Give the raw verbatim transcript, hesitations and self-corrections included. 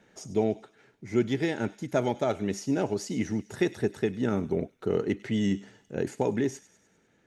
Donc, je dirais un petit avantage, mais Sinner aussi, il joue très très très bien. Donc, euh, et puis, euh, il ne faut pas oublier,